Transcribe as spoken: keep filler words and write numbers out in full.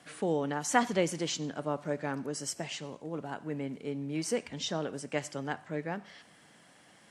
four. Now, Saturday's edition of our programme was a special all about women in music, and Charlotte was a guest on that programme.